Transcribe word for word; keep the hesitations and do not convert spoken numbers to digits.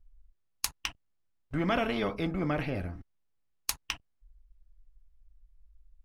Dwe mar ariyo en dwe mar hera.